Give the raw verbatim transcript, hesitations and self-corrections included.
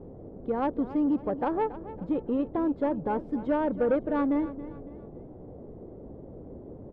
क्या तुसें गी पता हा जे एह् ढांचा दस ज्हार ब'रे पराना ऐ?